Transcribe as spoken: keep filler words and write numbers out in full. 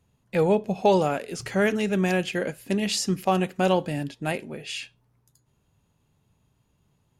Eeva Pohjola is currently the manager of Finnish symphonic metal band Nightwish.